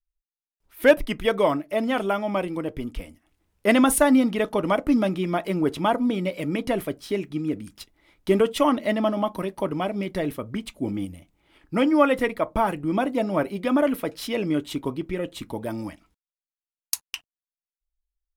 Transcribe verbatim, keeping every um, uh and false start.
Faith Kipyegon en nyar lang'o maringo ne piny Kenya. En ema sani en gi rekod mar piny mangima e ng'wech mar mine e mita elfu achiel gi mia abich. Kendo chon en ema nomako rekod mar mita elfu abich kuom mine. Nonyuole tarik apar dwe mar Januar higa mar elfu achiel mia ochiko gi piero ochiko gang'wen.